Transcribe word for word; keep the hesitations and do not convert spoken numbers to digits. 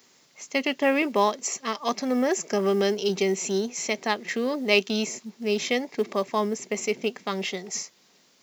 statutory boards are autonomous government agencies set up through legislation to perform specific functions